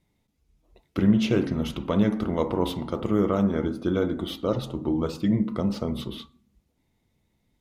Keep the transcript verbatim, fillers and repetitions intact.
Примечательно, что по некоторым вопросам, которые ранее разделяли государства, был достигнут консенсус.